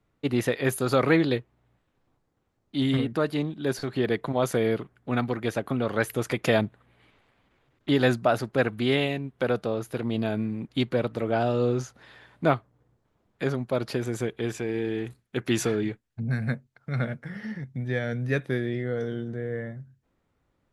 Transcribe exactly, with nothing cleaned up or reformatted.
y dice, esto es horrible. Y Mm. Toallín le sugiere cómo hacer una hamburguesa con los restos que quedan. Y les va súper bien, pero todos terminan hiper drogados. No, es un parche ese, ese episodio. Ya, ya te digo, el de